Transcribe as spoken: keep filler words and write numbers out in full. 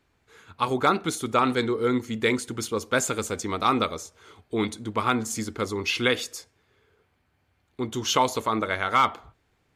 Arrogant bist du dann, wenn du irgendwie denkst, du bist was Besseres als jemand anderes und du behandelst diese Person schlecht und du schaust auf andere herab.